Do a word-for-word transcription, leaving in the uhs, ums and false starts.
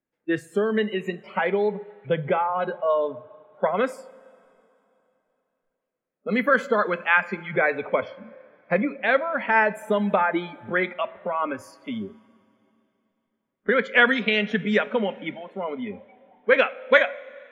This sermon is entitled, The God of Promise. Let me first start with asking you guys a question. Have you ever had somebody break a promise to you? Pretty much every hand should be up. Come on, people. What's wrong with you? Wake up. Wake up.